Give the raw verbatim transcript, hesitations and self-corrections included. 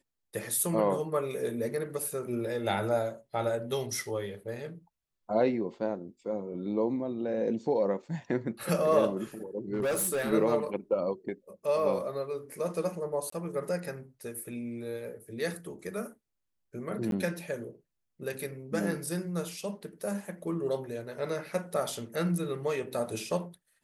تحسهم اللي اه. هم ال- الأجانب، بس اللي على على قدهم شوية، فاهم؟ ايوه فعلا فعلا، اللي هم ال- الفقراء فاهم انت، الاجانب اه. الفقراء بيروحوا بس يعني بيروحوا أنا الغردقه او كده. اه اه. انا طلعت رحله مع اصحابي الغردقه، كانت في ال... في اليخت وكده، في المركب، امم. كانت حلوه. لكن بقى امم. نزلنا الشط بتاعها كله رمل، يعني انا حتى عشان انزل الميه بتاعت الشط